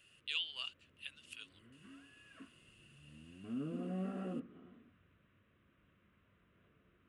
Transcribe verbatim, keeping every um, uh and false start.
Ill luck and the fiddler.